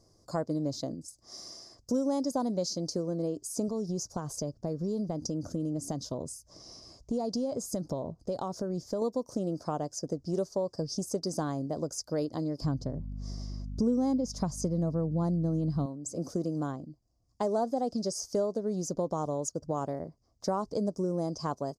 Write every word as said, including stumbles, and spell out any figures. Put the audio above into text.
carbon emissions. Blueland is on a mission to eliminate single-use plastic by reinventing cleaning essentials. The idea is simple. They offer refillable cleaning products with a beautiful, cohesive design that looks great on your counter. Blueland is trusted in over one million homes, including mine. I love that I can just fill the reusable bottles with water, drop in the Blueland tablets,